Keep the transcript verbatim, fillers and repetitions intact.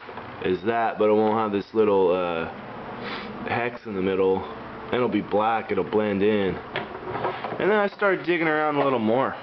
is that, but it won't have this little uh, hex in the middle, and it'll be black, it'll blend in. And then I started digging around a little more.